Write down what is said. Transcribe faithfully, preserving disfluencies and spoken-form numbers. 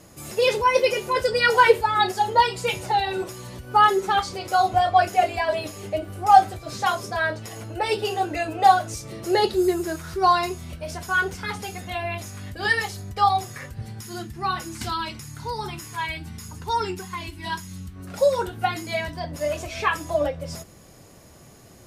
He's waving in front of the away fans and makes it two. Fantastic goal there by Dele Alli in front of the South Stand, making them go nuts, making them go crying. It's a fantastic appearance. Lewis Dunk for the Brighton side. Appalling playing, appalling behaviour, poor defending. It's a shambolic display.